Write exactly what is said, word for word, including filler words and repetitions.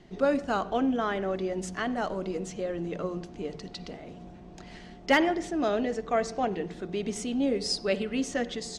both our online audience and our audience here in the Old Theatre today. Daniel de Simone is a correspondent for B B C News, where he researches